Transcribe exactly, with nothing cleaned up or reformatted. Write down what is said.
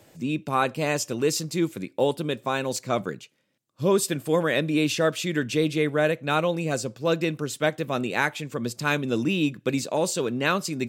the podcast to listen to for the ultimate finals coverage. Host and former N B A sharpshooter J J Redick not only has a plugged-in perspective on the action from his time in the league, but he's also announcing the